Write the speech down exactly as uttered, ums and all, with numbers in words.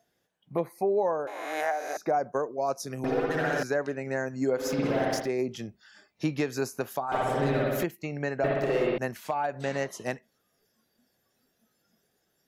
before we had this guy, Burt Watson, who organizes everything there in the U F C backstage, and he gives us the five minute, fifteen minute update, and then five minutes, and